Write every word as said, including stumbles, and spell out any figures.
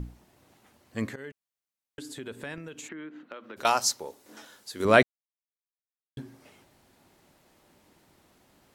Encourage to defend the truth of the gospel. So if you like